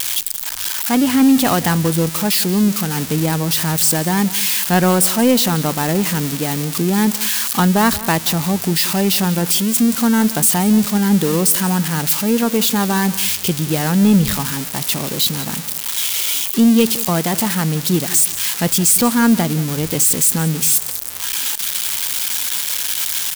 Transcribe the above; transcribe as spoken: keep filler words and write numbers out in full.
ولی همین که آدم بزرگ‌ها شروع می‌کنند به یواش حرف زدن و رازهایشان را برای همدیگر می‌گویند، آن وقت بچه‌ها گوش‌هایشان را تیز می‌کنند و سعی می‌کنند درست همان حرف‌هایی را بشنوند که دیگران نمی‌خواهند بچه‌ها بشنوند. این یک عادت همه‌گیر است و تیستو هم در این مورد استثنا نیست.